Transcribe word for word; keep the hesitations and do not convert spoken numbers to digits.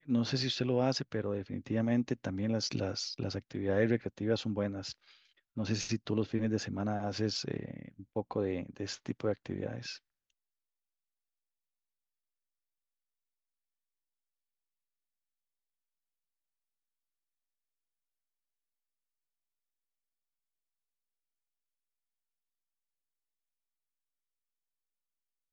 No sé si usted lo hace, pero definitivamente también las, las, las actividades recreativas son buenas. No sé si tú los fines de semana haces eh, un poco de, de este tipo de actividades.